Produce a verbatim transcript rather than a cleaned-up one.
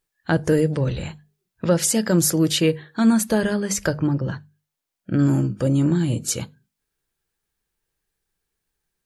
а то и более. Во всяком случае, она старалась как могла. «Ну, понимаете...»